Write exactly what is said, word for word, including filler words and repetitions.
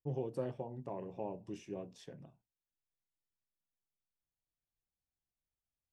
活在荒岛的话，不需要钱啊。